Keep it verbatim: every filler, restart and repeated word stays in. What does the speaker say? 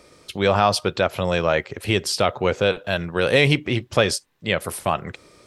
wheelhouse, but definitely like if he had stuck with it and really, and he he plays, you know, for fun,